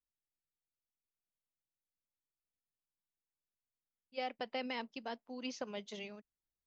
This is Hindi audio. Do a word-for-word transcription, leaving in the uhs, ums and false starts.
यार पता है मैं आपकी बात पूरी समझ रही हूँ।